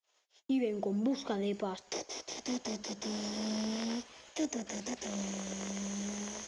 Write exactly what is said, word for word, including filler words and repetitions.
y ven con busca de paz.